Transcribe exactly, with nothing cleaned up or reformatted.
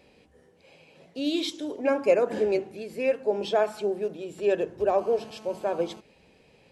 E isto não quer, obviamente, dizer, como já se ouviu dizer por alguns responsáveis